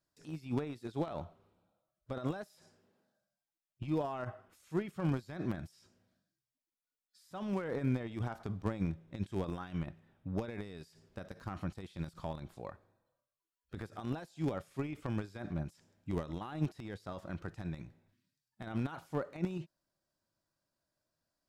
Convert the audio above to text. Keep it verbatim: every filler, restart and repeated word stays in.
easy ways as well. But unless you are free from resentments, somewhere in there you have to bring into alignment what it is that the confrontation is calling for. Because unless you are free from resentments, you are lying to yourself and pretending. And I'm not for any